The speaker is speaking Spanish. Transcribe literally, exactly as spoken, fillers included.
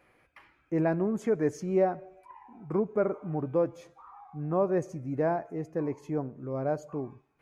El anuncio decía: "Rupert Murdoch no decidirá esta elección, lo harás tú".